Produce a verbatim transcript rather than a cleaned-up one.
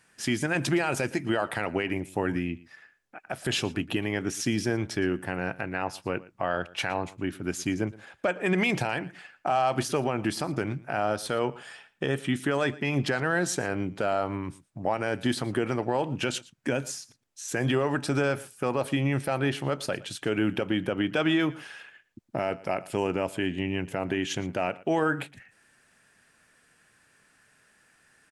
season. And to be honest, I think we are kind of waiting for the official beginning of the season to kind of announce what our challenge will be for this season. But in the meantime, uh, we still want to do something. Uh, so if you feel like being generous and um, want to do some good in the world, just let's send you over to the Philadelphia Union Foundation website. Just go to w w w dot philadelphia union foundation dot org